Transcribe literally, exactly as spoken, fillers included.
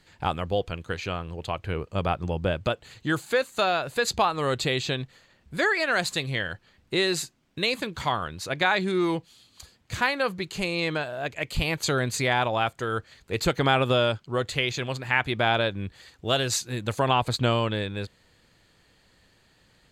out in their bullpen. Chris Young, we'll talk to about in a little bit. But your fifth uh, fifth spot in the rotation, very interesting here, is Nathan Karns, a guy who kind of became a, a cancer in Seattle after they took him out of the rotation, wasn't happy about it, and let his the front office know and his